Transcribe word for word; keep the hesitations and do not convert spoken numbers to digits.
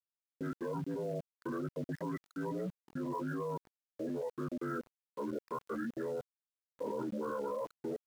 el árbitro se le dejan muchas lecciones y en la vida uno aprende a demostrar cariño, a dar un buen abrazo,